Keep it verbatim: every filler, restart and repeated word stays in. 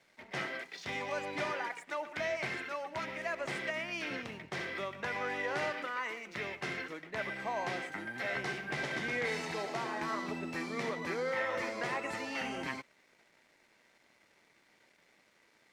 She was pure like snowflakes, no one could ever stain. The memory of my angel could never cause me pain. Years go by, I'm looking through a girly magazine.